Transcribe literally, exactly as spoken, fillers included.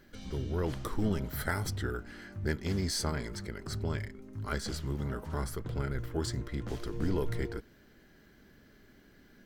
the world cooling faster than any science can explain. Ice is moving across the planet, forcing people to relocate to